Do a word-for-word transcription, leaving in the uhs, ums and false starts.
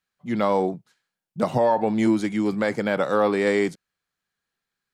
you know, the horrible music you was making at an early age.